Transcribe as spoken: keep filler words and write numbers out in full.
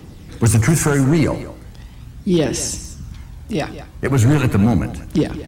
Was the truth very real? Yes. Yeah. It was real at the moment? Yeah.